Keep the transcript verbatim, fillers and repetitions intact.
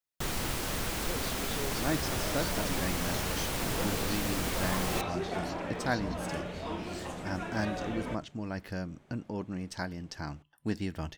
Nice, that's that thing there. It was really very um, Italian still. Um, and it was much more like um, an ordinary Italian town with the advantage